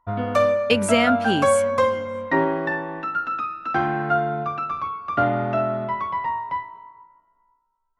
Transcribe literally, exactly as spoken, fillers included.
Exam piece.